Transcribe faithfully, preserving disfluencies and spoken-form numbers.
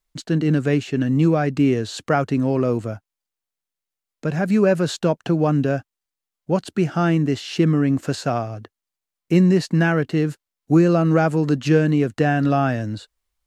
constant innovation and new ideas sprouting all over. But have you ever stopped to wonder, what's behind this shimmering facade? In this narrative, we'll unravel the journey of Dan Lyons,